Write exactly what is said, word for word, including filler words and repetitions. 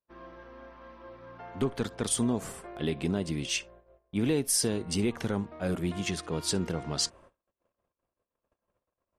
Доктор Тарсунов Олег Геннадьевич является директором аюрведического центра в Москве.